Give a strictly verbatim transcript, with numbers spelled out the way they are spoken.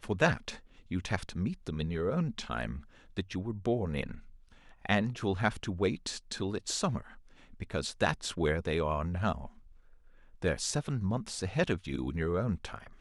For that, you'd have to meet them in your own time that you were born in. And you'll have to wait till it's summer, because that's where they are now. They're seven months ahead of you in your own time.